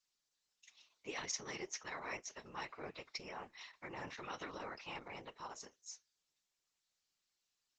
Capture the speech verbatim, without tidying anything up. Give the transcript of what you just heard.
The isolated sclerites of Microdictyon are known from other Lower Cambrian deposits.